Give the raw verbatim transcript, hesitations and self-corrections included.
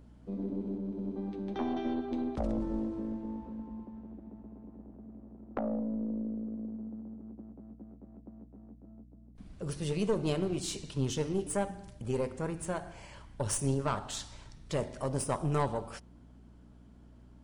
Gospođa Vida Ognjenović, književnica, direktorica, osnivač, čet, odnosno novog